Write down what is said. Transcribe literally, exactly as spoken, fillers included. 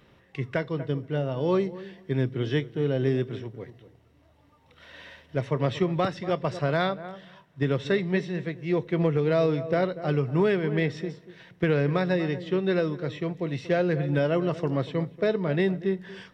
que está contemplada hoy en el proyecto de la Ley de Presupuesto. La formación básica pasará de los seis meses efectivos que hemos logrado dictar a los nueve meses, pero además la Dirección de la Educación Policial les brindará una formación permanente